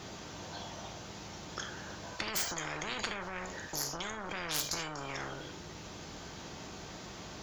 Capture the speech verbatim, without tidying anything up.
Песня Аллегровой «С днем рождения».